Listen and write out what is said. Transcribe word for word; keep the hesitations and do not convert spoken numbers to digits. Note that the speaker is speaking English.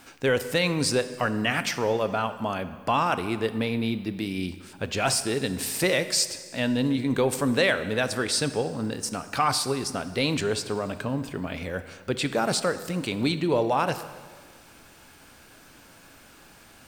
There are things that are natural about my body that may need to be adjusted and fixed, and then you can go from there. I mean, that's very simple, and it's not costly, it's not dangerous to run a comb through my hair, but you've got to start thinking. We do a lot of